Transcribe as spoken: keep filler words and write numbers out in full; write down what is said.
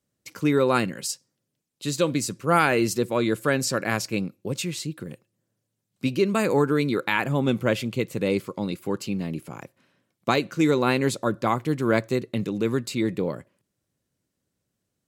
clear aligners. Just don't be surprised if all your friends start asking, what's your secret? Begin by ordering your at-home impression kit today for only fourteen ninety-five. Byte clear aligners are doctor-directed and delivered to your door.